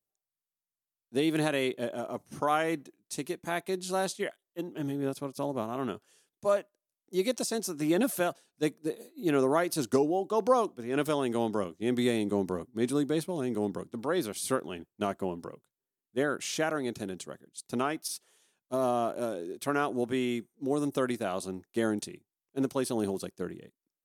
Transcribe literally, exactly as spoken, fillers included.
They even had a, a, a Pride ticket package last year, and, and maybe that's what it's all about. I don't know. But you get the sense that the N F L, the, the, you know, the right says go won't go broke, but the N F L ain't going broke. The N B A ain't going broke. Major League Baseball ain't going broke. The Braves are certainly not going broke. They're shattering attendance records. Tonight's uh, uh, turnout will be more than thirty thousand, guaranteed. And the place only holds like thirty-eight.